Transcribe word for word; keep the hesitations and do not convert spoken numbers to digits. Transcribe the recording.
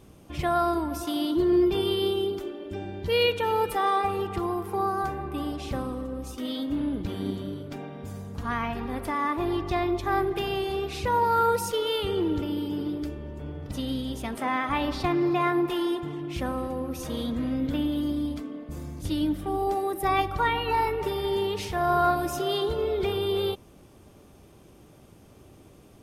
手心里，宇宙在诸佛的手心里，快乐在真诚的手心里，吉祥在善良的手心里，幸福在宽仁的手心里。